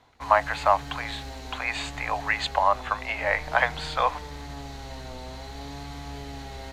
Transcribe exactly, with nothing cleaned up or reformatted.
Microsoft, please, please steal Respawn from E A. I am so